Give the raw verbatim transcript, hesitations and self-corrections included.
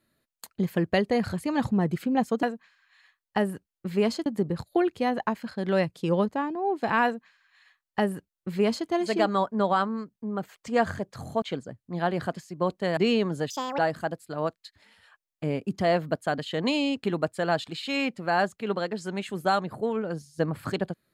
לפלפל את היחסים, אנחנו מעדיפים לעשות אז, אז, ויש את זה בחול, כי אז אף אחד לא יכיר אותנו, ואז, אז, ויש את אלה זה ש... גם נורא מבטיח את חוט של זה. נראה לי אחת הסיבות עדים, זה שאולי אחד הצלעות אה, התאהב בצד השני, כאילו בצלע השלישית, ואז כאילו ברגע שזה מישהו זר מחול, אז זה מפחיד את